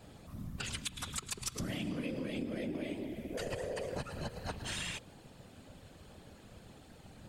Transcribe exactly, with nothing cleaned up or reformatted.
Ring, ring, ring, ring, ring.